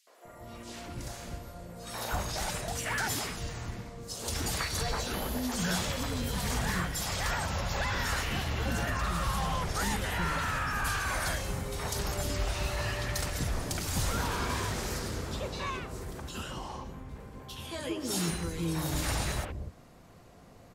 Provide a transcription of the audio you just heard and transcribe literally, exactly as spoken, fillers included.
Killing spree.